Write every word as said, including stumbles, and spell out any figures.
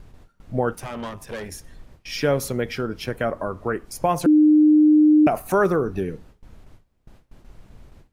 more time on today's show, so make sure to check out our great sponsor. Without further ado,